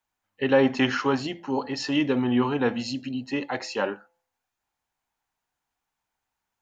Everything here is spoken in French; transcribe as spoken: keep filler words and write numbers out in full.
Elle a été choisie pour essayer d'améliorer la visibilité axiale.